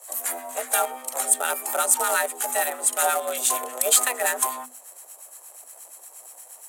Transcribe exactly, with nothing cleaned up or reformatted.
Então, próxima, próxima live que teremos para hoje no Instagram